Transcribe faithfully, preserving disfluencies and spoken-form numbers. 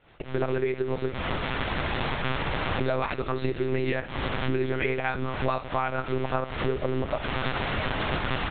بالأغلبية المسلمة إلى واحد وخمسين بالمئة من الجمعية العامة وأطفال المحرم المتأخر.